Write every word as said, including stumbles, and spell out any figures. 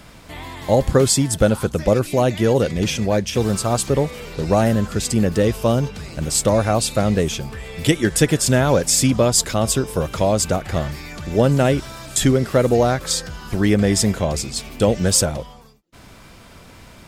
All proceeds benefit the Butterfly Guild at Nationwide Children's Hospital, the Ryan and Christina Day Fund, and the Star House Foundation. Get your tickets now at c bus concert for a cause dot com. One night, two incredible acts, three amazing causes. Don't miss out.